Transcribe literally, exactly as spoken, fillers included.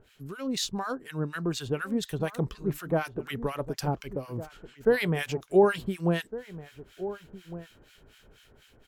really smart and remembers his interviews, because I completely forgot that we brought up the topic of fairy magic, or he went